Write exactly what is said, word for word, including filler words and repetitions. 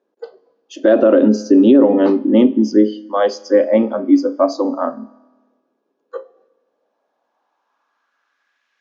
Spätere Inszenierungen lehnten sich meist sehr eng an diese Fassung an.